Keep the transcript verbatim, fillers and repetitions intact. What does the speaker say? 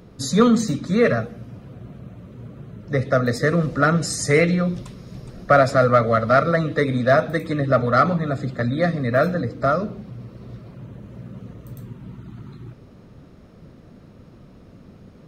siquiera de establecer un plan serio para salvaguardar la integridad de quienes laboramos en la Fiscalía General del Estado.